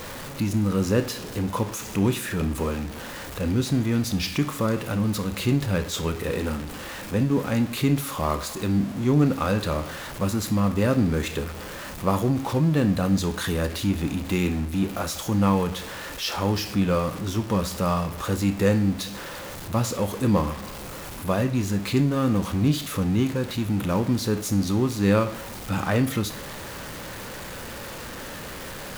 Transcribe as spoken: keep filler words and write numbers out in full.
diesen Reset im Kopf durchführen wollen, dann müssen wir uns ein Stück weit an unsere Kindheit zurückerinnern. Wenn du ein Kind fragst im jungen Alter, was es mal werden möchte, warum kommen denn dann so kreative Ideen wie Astronaut, Schauspieler, Superstar, Präsident, was auch immer? Weil diese Kinder noch nicht von negativen Glaubenssätzen so sehr beeinflusst